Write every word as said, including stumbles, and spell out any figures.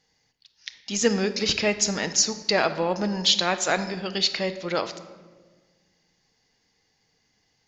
Diese Möglichkeit zum Entzug der erworbenen Staatsangehörigkeit wurde auf